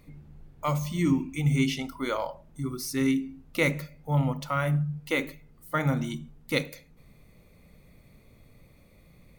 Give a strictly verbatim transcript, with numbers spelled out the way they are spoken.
A few in Haitian Creole. You will say kek one more time, kek. Finally, kek.